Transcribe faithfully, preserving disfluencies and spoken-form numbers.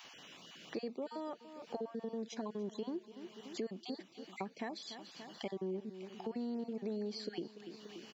Gabriel Onchongjin, Judith Prakash, and Gwee Li Sui.